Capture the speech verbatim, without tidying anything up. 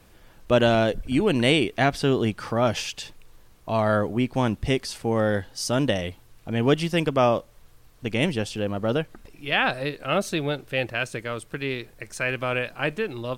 But uh, you and Nate absolutely crushed our week one picks for Sunday. I mean, what did you think about the games yesterday, my brother? Yeah, it honestly went fantastic. I was pretty excited about it. I didn't love